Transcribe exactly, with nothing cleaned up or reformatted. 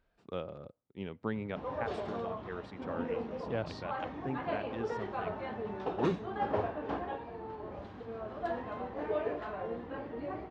uh, you know, bringing up pastors on heresy charges and stuff yes. like that. I think that is something worth